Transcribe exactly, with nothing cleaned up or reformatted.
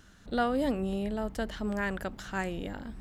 แล้วอย่างนี้เราจะทำงานกับใครอ่ะ